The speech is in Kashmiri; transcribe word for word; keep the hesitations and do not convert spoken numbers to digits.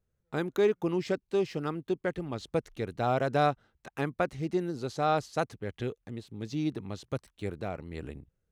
أمۍ کٔرۍ کنۄہ شیتھ تہٕ شُنمتھ پٮ۪ٹھٕ مثبت کِردار ادا تہٕ اَمہِ پتہٕ ہیٚتِن زٕساس ستھَ پٮ۪ٹھٕ أمِس مٔزیٖد مثبت کِردار مِلٕنۍ۔